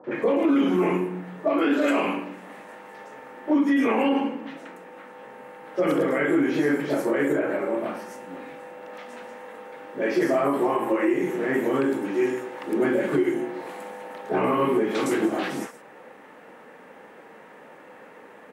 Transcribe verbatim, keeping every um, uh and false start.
Comment nous voulons? Pas maintenant. On dit non. Ça me paraît que le chien puisse s'asseoir et que la caméra passe. Les chiens par exemple vont envoyer, mais ils vont être obligés de mettre la queue dans les jambes de partie.